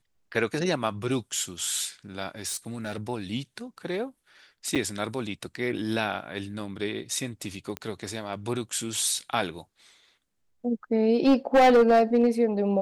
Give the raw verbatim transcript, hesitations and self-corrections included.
Creo que se llama Bruxus. La, es como un arbolito, creo. Sí, es un arbolito que la, el nombre científico creo que se llama Bruxus algo. Ok, ¿y cuál es la definición de un